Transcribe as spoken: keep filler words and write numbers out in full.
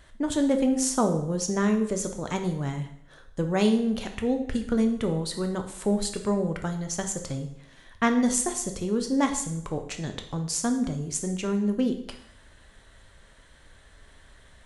Not a living soul was now visible anywhere. The rain kept all people indoors who were not forced abroad by necessity, and necessity was less importunate on Sundays than during the week.